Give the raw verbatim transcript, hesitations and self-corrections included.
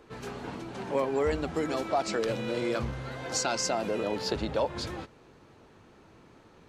Well, we're in the Brunel Battery on the um, south side of the old city docks.